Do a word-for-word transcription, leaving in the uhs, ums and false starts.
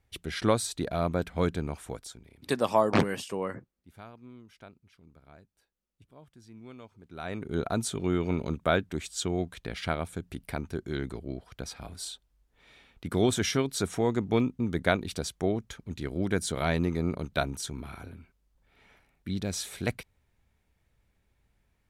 Ich beschloss, die Arbeit heute noch vorzunehmen. To the hardware store. Die Farben standen schon bereit. Ich brauchte sie nur noch mit Leinöl anzurühren und bald durchzog der scharfe, pikante Ölgeruch das Haus. Die große Schürze vorgebunden, begann ich das Boot und die Ruder zu reinigen und dann zu mahlen. Wie das Fleck